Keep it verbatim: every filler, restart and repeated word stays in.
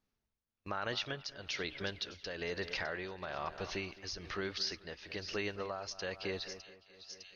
Management and treatment of dilated cardiomyopathy has improved significantly in the last decade.